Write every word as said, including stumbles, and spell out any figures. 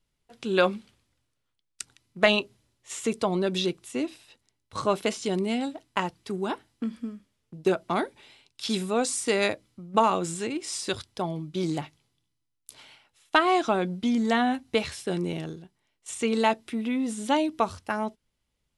là, ben, c'est ton objectif professionnel à toi, mm-hmm. de un, qui va se baser sur ton bilan. Faire un bilan personnel, c'est la plus importante